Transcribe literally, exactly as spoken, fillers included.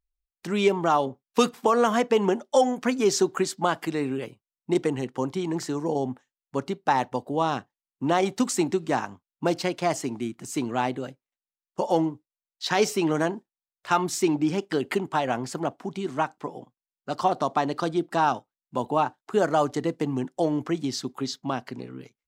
เตรียมเราฝึกฝนเราให้เป็นเหมือนองค์พระเยซูคริสต์มากขึ้นเรื่อยๆนี่เป็นเหตุผลที่หนังสือโรมบทที่แปดบอกว่าในทุกสิ่งทุกอย่างไม่ใช่แค่สิ่งดีแต่สิ่งร้ายด้วยพระองค์ใช้สิ่งเหล่านั้นทำสิ่งดีให้เกิดขึ้นภายหลังสำหรับผู้ที่รักพระองค์และข้อต่อไปในข้อยี่สิบเก้าบอกว่าเพื่อเราจะได้เป็นเหมือนองค์พระเยซูคริสต์มากขึ้นเรื่อย